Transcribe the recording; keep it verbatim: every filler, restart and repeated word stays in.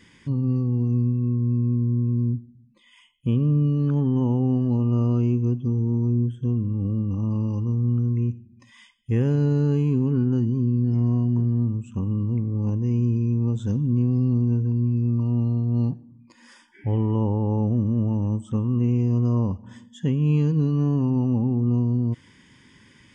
إن الله وملائكته يصلون على النبي يا أيها الذين آمنوا صلوا عليه وسلموا تسليما اللهم صل على سيدنا